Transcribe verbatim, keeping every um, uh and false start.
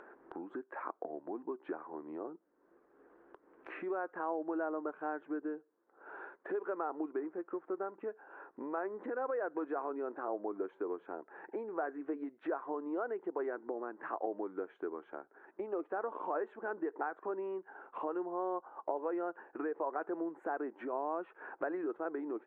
روز تعامل با جهانیان. کی باید تعامل الان به خرج بده؟ طبق معمول به این فکر افتادم که من که نباید با جهانیان تعامل داشته باشم، این وظیفه جهانیانه که باید با من تعامل داشته باشن. این نکته رو خواهش میکنم دقت کنین خانم ها، آقایان، رفاقتمون سر جاش، ولی لطفا به این نکته